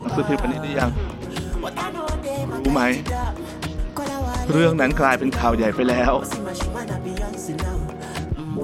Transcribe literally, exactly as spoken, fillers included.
ซื้อพิมพ์วันนี้ได้ยังรู้ไหมเรื่องนั้นกลายเป็นข่าวใหญ่ไปแล้ว